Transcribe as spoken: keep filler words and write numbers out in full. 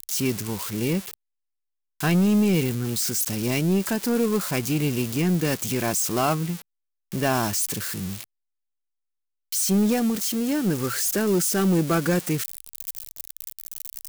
двадцати двух лет, о немеренном состоянии которого ходили легенды от Ярославля до Астрахани. Семья Мартемьяновых стала самой богатой в